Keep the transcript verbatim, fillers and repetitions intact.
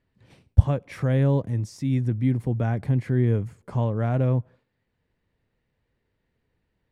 putt trail and see the beautiful backcountry of Colorado.